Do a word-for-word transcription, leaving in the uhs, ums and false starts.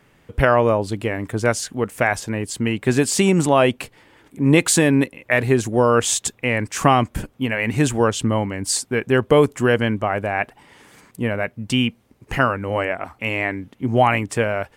the parallels again, because that's what fascinates me. Because it seems like Nixon at his worst and Trump, you know, in his worst moments, they're both driven by that, you know, that deep paranoia and wanting to